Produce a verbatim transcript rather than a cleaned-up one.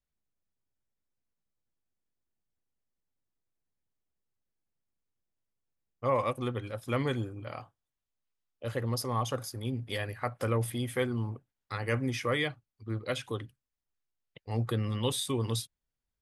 اه، اغلب الافلام ال- اخر مثلا عشر سنين، يعني حتى لو في فيلم عجبني شويه ما بيبقاش كله، ممكن نصه ونص.